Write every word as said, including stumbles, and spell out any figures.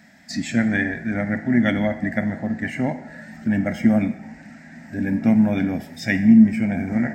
Canciller de, de la República lo va a explicar mejor que yo. Es una inversión del entorno de los seis mil millones de dólares.